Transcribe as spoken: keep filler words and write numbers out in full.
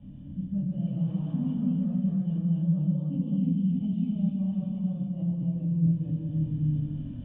because they are highly irritating and sticky, and she has lots of things that make them stressed.